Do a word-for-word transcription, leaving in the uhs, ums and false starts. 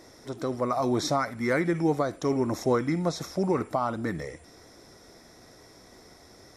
Ta tau wala au e sa i di ai le lua vai tolu na foi lima se fulu le pale mene.